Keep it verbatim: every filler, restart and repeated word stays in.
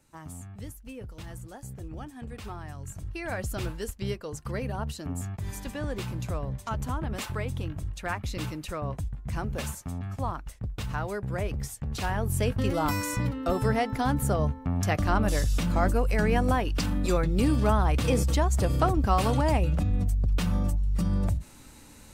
This vehicle has less than one hundred miles. Here are some of this vehicle's great options: stability control, autonomous braking, traction control, compass, clock, power brakes, child safety locks, overhead console, tachometer, cargo area light. Your new ride is just a phone call away.